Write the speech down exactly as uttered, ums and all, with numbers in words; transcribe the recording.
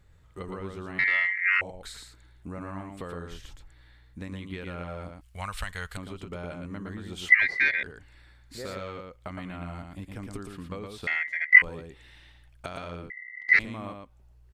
Rosarena walks, run around first. Then you get uh, Wander Franco comes with the bat, and remember he's a hitter. So I mean, uh, he come through from both sides of the plate. Uh, came up